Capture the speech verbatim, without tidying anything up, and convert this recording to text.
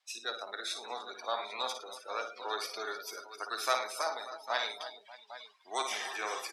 себя там решил, может быть, вам немножко рассказать про историю церкви. Такой самый-самый маленький, вводный сделать